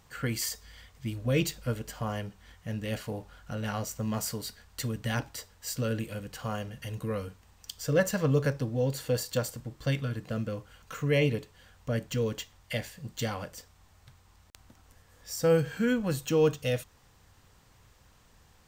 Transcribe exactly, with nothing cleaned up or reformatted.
increase the weight over time, and therefore allows the muscles to adapt slowly over time and grow. So let's have a look at the world's first adjustable plate-loaded dumbbell created by George F. Jowett. So who was George F.